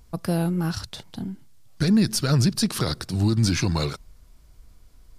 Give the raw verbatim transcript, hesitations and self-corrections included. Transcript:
gemacht. Dann. Benny zweiundsiebzig fragt, wurden Sie schon mal